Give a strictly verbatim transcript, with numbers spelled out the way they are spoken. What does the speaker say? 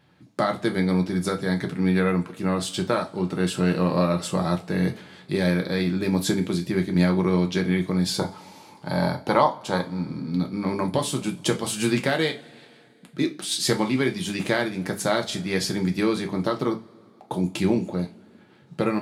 parte vengano utilizzati anche per migliorare un pochino la società, oltre alle sue, alla sua arte e alle emozioni positive che mi auguro generi con essa. Eh, però cioè, n- non posso, giu- cioè, posso giudicare, siamo liberi di giudicare, di incazzarci, di essere invidiosi e quant'altro con chiunque, però non